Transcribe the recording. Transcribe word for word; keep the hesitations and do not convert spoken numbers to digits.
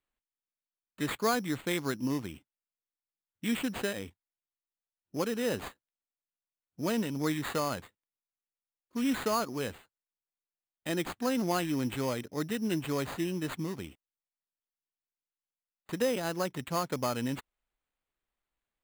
Describe your favorite movie. You should say what it is, when and where you saw it, who you saw it with, and explain why you enjoyed or didn't enjoy seeing this movie. Today I'd like to talk about an incident